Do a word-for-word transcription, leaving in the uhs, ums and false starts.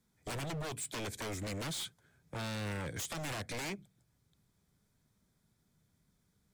για να μην πω τους τελευταίους μήνες, ε, στον Ηρακλή,